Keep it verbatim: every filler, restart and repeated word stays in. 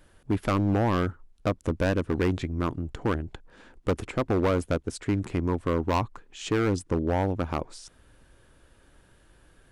We found more up the bed of a raging mountain torrent, but the trouble was that the stream came over a rock sheer as the wall of a house.